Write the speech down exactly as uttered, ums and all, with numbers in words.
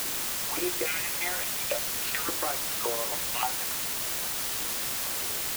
We just got in here and we got some sugar prices going on a lot of